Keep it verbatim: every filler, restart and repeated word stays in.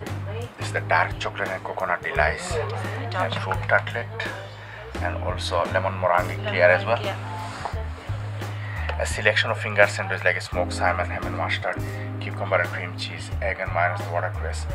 This is the dark chocolate and coconut delice, and fruit tartlet, and also lemon meringue clear as well. A selection of finger sandwich like a smoked salmon, ham and mustard, cucumber and cream cheese, egg and mayonnaise, watercress,